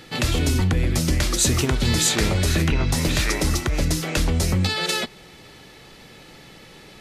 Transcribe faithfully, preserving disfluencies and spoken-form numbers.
Sei que não te merecia. Sei que não te merecia.